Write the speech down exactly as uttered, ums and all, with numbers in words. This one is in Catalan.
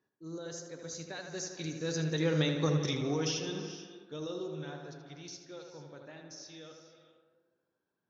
Les capacitats descrites anteriorment contribueixen que l'alumnat adquirisca competència